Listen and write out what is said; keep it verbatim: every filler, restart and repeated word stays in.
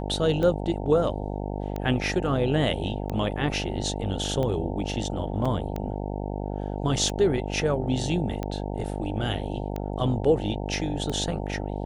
I loved it well, and should I lay my ashes in a soil which is not mine, my spirit shall resume it, if we may, unbodied choose a sanctuary.